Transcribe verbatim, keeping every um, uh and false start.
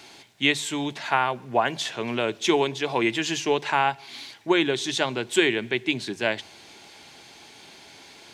耶稣他完成了救恩之后，也就是说，他为了世上的罪人被钉死在